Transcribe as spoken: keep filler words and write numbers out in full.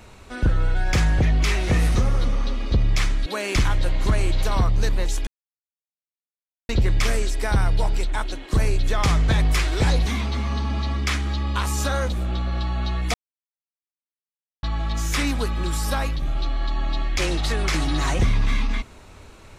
Way out the grave, dog, living, speaking, praise God, walking out the graveyard, back to life. I serve, see with new sight into the night.